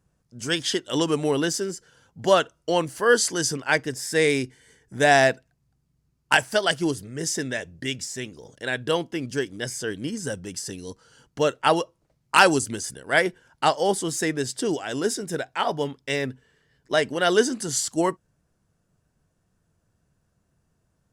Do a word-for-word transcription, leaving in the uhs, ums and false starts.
Drake shit a little bit more listens. But on first listen, I could say that I felt like it was missing that big single. And I don't think Drake necessarily needs that big single, but I, w- I was missing it, right? I'll also say this too. I listened to the album, and like when I listened to Scorp-